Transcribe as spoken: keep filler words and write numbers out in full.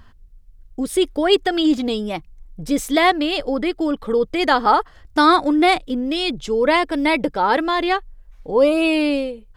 उस्सी कोई तमीज नेईं ऐ। जिसलै में ओह्दे कोल खड़ोते दा हा तां उ'न्नै इन्ने जोरै कन्नै डकार मारेआ। ओऐऽ।